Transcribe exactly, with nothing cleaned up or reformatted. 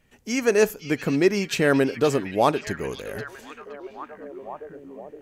even if the committee chairman doesn't want it to go there.